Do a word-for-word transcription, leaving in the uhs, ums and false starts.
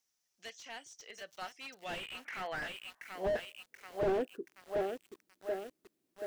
The chest is a buffy white in color, black, black, black, black.